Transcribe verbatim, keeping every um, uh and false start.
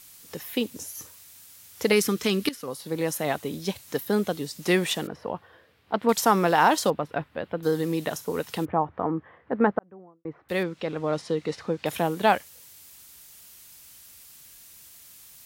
det finns. Till dig som tänker så så vill jag säga att det är jättefint att just du känner så. Att vårt samhälle är så pass öppet att vi vid middagsbordet kan prata om ett metadonmissbruk eller våra psykiskt sjuka föräldrar.